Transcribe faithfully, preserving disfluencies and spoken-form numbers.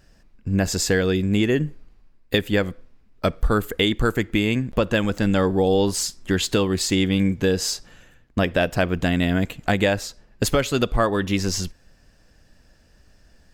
necessarily needed if you have a perf a perfect being, but then within their roles, you're still receiving this, like that type of dynamic, I guess. Especially the part where Jesus is